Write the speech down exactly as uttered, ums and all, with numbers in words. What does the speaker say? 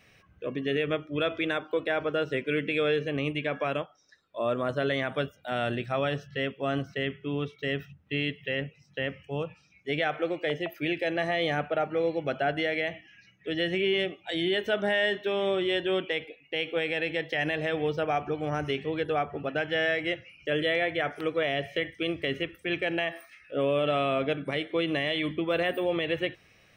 तो अभी जैसे मैं पूरा पिन आपको क्या पता सिक्योरिटी की वजह से नहीं दिखा पा रहा हूँ। और माशाल्लाह यहाँ पर लिखा हुआ है step one, step to, step three, step step four. देखिए आप लोगों को कैसे फिल करना है यहाँ पर आप लोगों को बता दिया गया है। तो जैसे कि ये ये सब है जो ये जो टेक टेक वगैरह का चैनल है वो सब आप लोग वहाँ देखोगे तो आपको पता जाएगा चल जाएगा कि आप लोग को एसेट पिन कैसे फिल करना है। और अगर भाई कोई नया यूट्यूबर है तो वो मेरे से